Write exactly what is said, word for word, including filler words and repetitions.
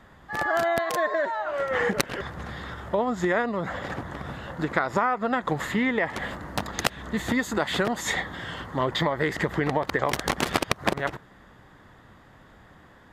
onze anos de casado, né? Com filha. Difícil dar chance. Uma última vez que eu fui no motel com a minha